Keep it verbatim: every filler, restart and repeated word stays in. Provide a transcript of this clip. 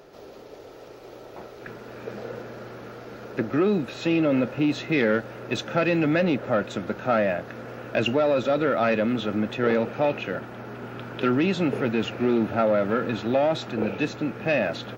The groove seen on the piece here is cut into many parts of the kayak, as well as other items of material culture. The reason for this groove, however, is lost in the distant past.